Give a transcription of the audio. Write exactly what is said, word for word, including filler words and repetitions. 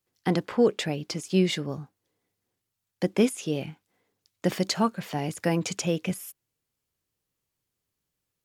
and a portrait as usual. But this year, the photographer is going to take us